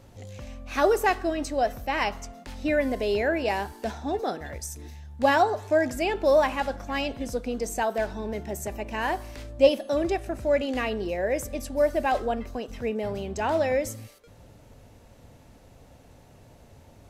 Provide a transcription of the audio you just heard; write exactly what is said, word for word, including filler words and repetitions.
How is that going to affect here in the Bay Area, the homeowners? Well, for example, I have a client who's looking to sell their home in Pacifica. They've owned it for forty-nine years. It's worth about one point three million dollars.